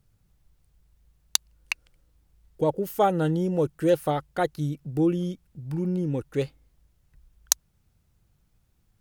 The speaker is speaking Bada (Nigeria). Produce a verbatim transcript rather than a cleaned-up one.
Kwaku fanani mocuɛ fa kaki boli bluni mocuɛ.